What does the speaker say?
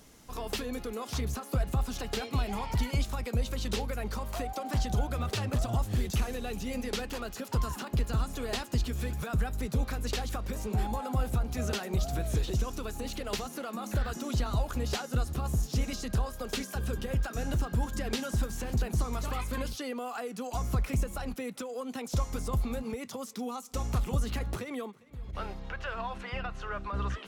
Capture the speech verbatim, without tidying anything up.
Auf Film mit du noch schiebst, hast du etwa für schlecht rappen ein Hotkey? Ich frage mich, welche Droge dein Kopf fickt und welche Droge macht dein Bild so Offbeat? Keine Line, die in dir Battle mal trifft und das Taktgitter hast du ja heftig gefickt. Wer rappt wie du, kann sich gleich verpissen. Molle Moll fand diese Line nicht witzig. Ich glaub, du weißt nicht genau, was du da machst, aber du ja auch nicht, also das passt. Jedi steht draußen und freestyle für Geld, am Ende verbucht der minus fünf Cent. Dein Song macht Spaß wie ne Schema, ey du Opfer, kriegst jetzt ein Veto und hängst stockbesoffen in Metros. Du hast Obdachlosigkeit Premium. Und bitte hör auf, wie Ära zu rappen, also das